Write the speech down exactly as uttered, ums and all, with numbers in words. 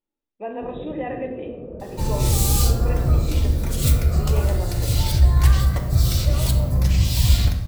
La narració llarga té, habitualment, un prestigi que li nega la fe.